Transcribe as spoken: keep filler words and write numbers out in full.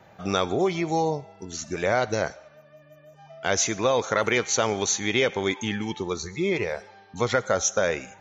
одного его взгляда. Оседлал храбрец самого свирепого и лютого зверя, вожака стаи,